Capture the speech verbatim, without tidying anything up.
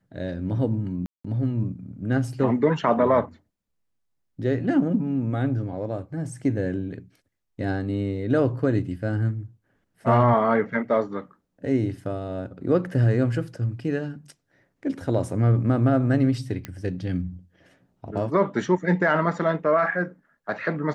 آه، ما هم ما هم ناس ما لهم. عندهمش عضلات. جاي لا، مو ما عندهم عضلات، ناس كذا ال- يعني لو كواليتي، فاهم؟ ف اه ايوه فهمت قصدك. اي فوقتها يوم شفتهم كذا قلت خلاص، ما ما ما ماني مشترك في ذا الجيم. عرفت؟ بالظبط. شوف انت يعني مثلا انت واحد هتحب